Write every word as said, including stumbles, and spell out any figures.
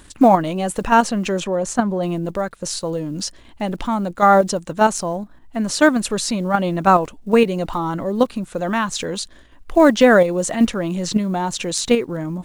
This morning, as the passengers were assembling in the breakfast saloons, and upon the guards of the vessel, and the servants were seen running about, waiting upon or looking for their masters, poor Jerry was entering his new master's stateroom